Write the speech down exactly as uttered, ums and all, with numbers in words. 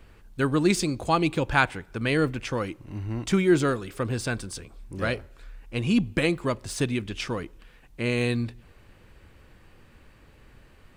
They're releasing Kwame Kilpatrick, the mayor of Detroit, mm-hmm. two years early from his sentencing, yeah. right? And he bankrupted the city of Detroit. And